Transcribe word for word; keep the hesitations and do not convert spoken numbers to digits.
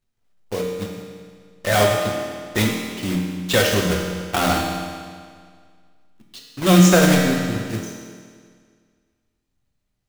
É algo que, tem, que te ajuda a... Não necessariamente